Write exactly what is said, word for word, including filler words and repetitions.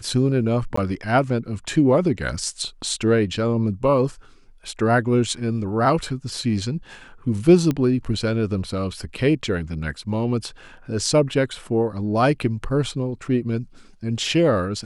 soon enough, by the advent of two other guests, stray gentlemen both, stragglers in the rout of the season, who visibly presented themselves to Kate during the next moments as subjects for alike impersonal treatment and sharers